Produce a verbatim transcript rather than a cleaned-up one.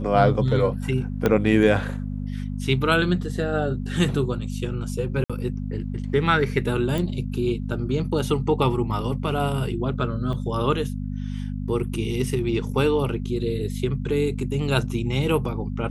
algo, pero, mm, sí. pero ni idea. Sí, probablemente sea tu conexión, no sé, pero el, el- el tema de G T A Online es que también puede ser un poco abrumador para, igual para los nuevos jugadores, porque ese videojuego requiere siempre que tengas dinero para comprar